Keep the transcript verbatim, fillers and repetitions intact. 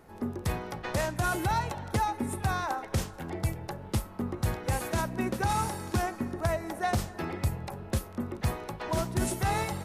And I like your style. You got me going crazy. Won't you stay